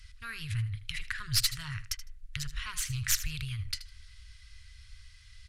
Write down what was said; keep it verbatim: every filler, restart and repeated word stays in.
nor even, if it comes to that, as a passing expedient.